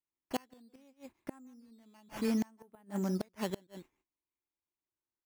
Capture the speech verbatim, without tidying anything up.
गागोन बे गामिनिनो मानसि नांगौबानो मोनबाय थागोन।